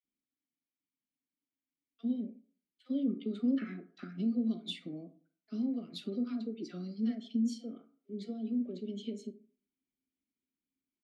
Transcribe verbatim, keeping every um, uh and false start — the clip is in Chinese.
哦，所以有时候打打那个网球，然后网球的话就比较依赖天气了。你知道英国这边天气